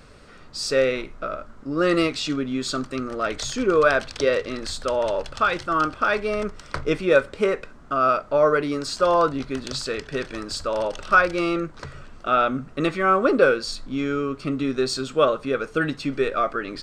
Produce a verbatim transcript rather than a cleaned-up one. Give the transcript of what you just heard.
say uh, Linux, you would use something like sudo apt-get install python pygame. If you have pip uh, already installed, you could just say pip install pygame. Um, and if you're on Windows, you can do this as well. If you have a thirty-two bit operating